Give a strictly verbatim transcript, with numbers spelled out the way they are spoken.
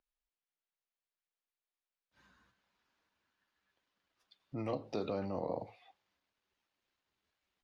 Not that I know of.